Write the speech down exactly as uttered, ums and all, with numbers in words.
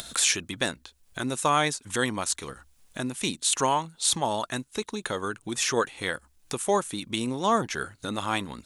buttocks should be bent, and the thighs very muscular, and the feet strong, small, and thickly covered with short hair, the forefeet being larger than the hind ones.